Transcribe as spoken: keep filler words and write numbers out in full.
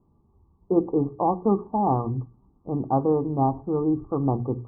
It is also found in other naturally fermented